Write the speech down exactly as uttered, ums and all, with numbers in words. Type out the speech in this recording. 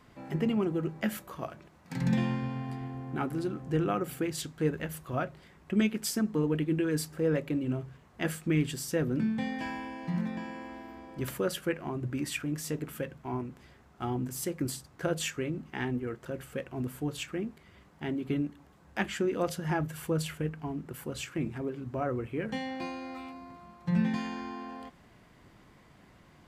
and then you want to go to F chord. Now there's a, there are a lot of ways to play the F chord. To make it simple, what you can do is play like in, you know, F major seven, your first fret on the B string, second fret on um, the second third string, and your third fret on the fourth string. And you can actually also have the first fret on the first string. Have a little bar over here.